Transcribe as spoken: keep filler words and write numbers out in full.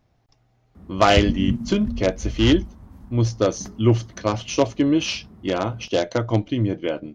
Weil die Zündkerze fehlt, muss das Luft-Kraftstoff-Gemisch ja stärker komprimiert werden.